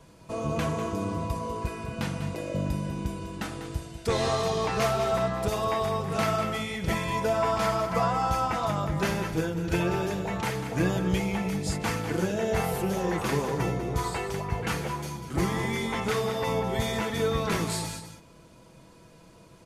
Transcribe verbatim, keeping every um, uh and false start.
Toda, toda mi vida va a depender de mis reflejos. Ruido, vidrios.